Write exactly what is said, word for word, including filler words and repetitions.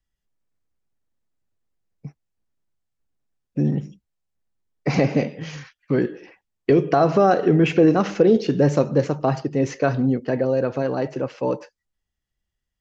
Sim. Foi. Eu tava, eu me hospedei na frente dessa, dessa parte que tem esse carrinho, que a galera vai lá e tira foto.